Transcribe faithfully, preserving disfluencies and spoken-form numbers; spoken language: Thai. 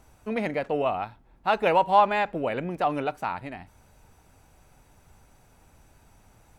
มึงไม่เห็นแก่ตัวเหรอถ้าเกิดว่าพ่อแม่ป่วยแล้วมึงจะเอาเงินรักษาที่ไหน